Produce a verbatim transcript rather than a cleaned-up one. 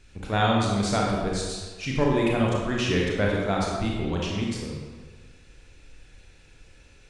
Clowns and misanthropists, she probably cannot appreciate a better class of people when she meets them.